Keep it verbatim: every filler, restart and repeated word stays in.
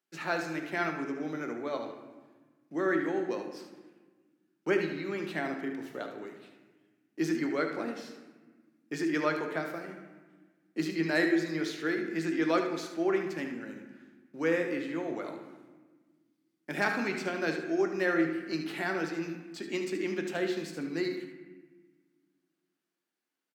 has an encounter with a woman at a well. Where are your wells? Where do you encounter people throughout the week? Is it your workplace? Is it your local cafe? Is it your neighbours in your street? Is it your local sporting team you're in? Where is your well? And how can we turn those ordinary encounters into, into invitations to meet